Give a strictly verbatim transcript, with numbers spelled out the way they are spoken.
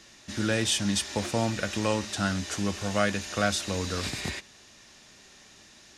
Manipulation is performed at load time through a provided class loader.